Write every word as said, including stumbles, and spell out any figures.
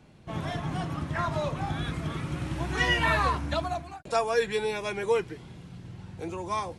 Estaba ahí, vienen a darme golpe, endrogado.